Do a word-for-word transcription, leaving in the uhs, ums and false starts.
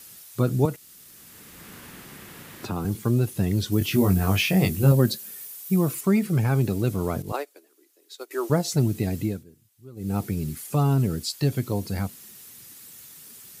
but what time from the things which you are now ashamed. In other words, you are free from having to live a right life and everything. So if you're wrestling with the idea of it really not being any fun, or it's difficult to have